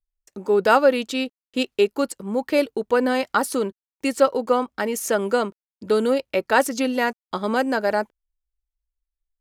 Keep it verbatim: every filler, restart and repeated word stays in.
गोदावरीची ही एकूच मुखेल उपन्हंय आसून तिचो उगम आनी संगम दोनूय एकाच जिल्ह्यांत अहमदनगरांत